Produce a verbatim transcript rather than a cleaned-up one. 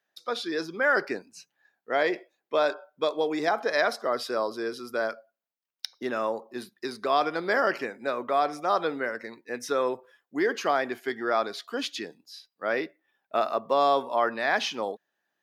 especially as Americans, right? But but what we have to ask ourselves is, is that, you know, is, is God an American? No, God is not an American. And so we're trying to figure out as Christians, right, uh, above our national